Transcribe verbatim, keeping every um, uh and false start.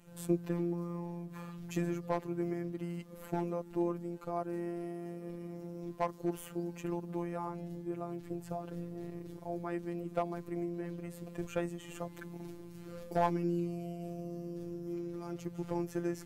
Suntem cincizeci și patru de membri fondatori, din care în parcursul celor doi ani de la înființare au mai venit, au mai primit membri, suntem șaizeci și șapte. Oamenii la început au înțeles